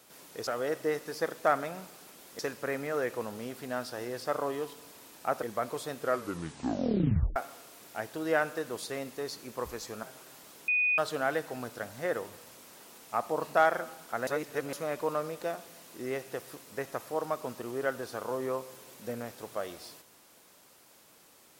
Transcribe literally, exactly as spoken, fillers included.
A través de este certamen es el Premio de Economía y Finanzas y Desarrollos a través del Banco Central de Nicaragua a estudiantes, docentes y profesionales nacionales como extranjeros, aportar a la dimensión económica y de, este, de esta forma contribuir al desarrollo de nuestro país.